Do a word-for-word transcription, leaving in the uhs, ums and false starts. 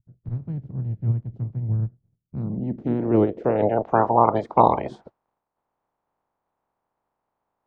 athletes, or do you feel like it's something where um, you can really try and improve a lot of these qualities?